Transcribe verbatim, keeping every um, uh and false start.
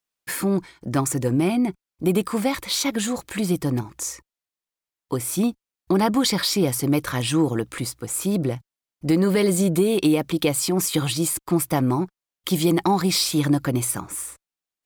font, dans ce domaine, des découvertes chaque jour plus étonnantes. Aussi, on a beau chercher à se mettre à jour le plus possible, de nouvelles idées et applications surgissent constamment qui viennent enrichir nos connaissances.